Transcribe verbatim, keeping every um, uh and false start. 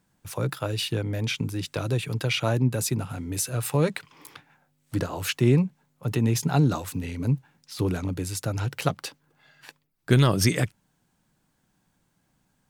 Erfolgreiche Menschen sich dadurch unterscheiden, dass sie nach einem Misserfolg wieder aufstehen und den nächsten Anlauf nehmen, so lange bis es dann halt klappt. Genau, sie